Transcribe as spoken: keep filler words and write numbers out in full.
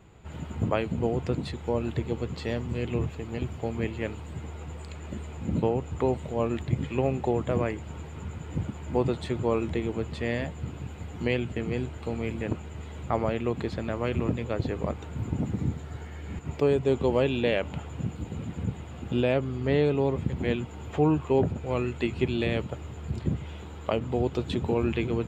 भाई बहुत अच्छी क्वालिटी के बच्चे हैं, मेल और फीमेल पोमेलियन, बहुत टॉप क्वालिटी लॉन्ग कोट है भाई, बहुत अच्छी क्वालिटी के बच्चे हैं, मेल फीमेल पोमेलियन। हमारी लोकेशन है भाई लोनी गाजियाबाद। तो ये देखो भाई लैब लैब मेल और फीमेल फुल टॉप क्वालिटी की लैब भाई, बहुत अच्छी क्वालिटी के